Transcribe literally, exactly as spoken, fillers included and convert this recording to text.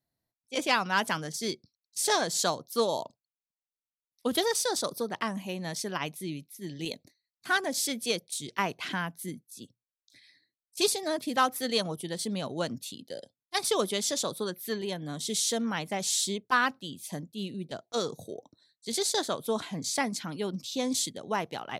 接下来我们要讲的是射手座。我觉得射手座的暗黑呢是来自于自恋，他的世界只爱他自己。其实呢提到自恋我觉得是没有问题的，但是我觉得射手座的自恋呢是深埋在十八底层地狱的恶火，只是射手座很擅长用天使的外表来